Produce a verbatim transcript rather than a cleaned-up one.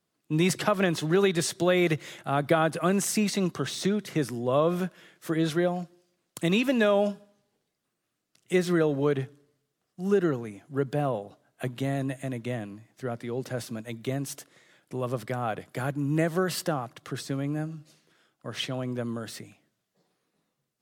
And these covenants really displayed uh, God's unceasing pursuit, his love for Israel. And even though Israel would literally rebel again and again throughout the Old Testament against the love of God, God never stopped pursuing them or showing them mercy.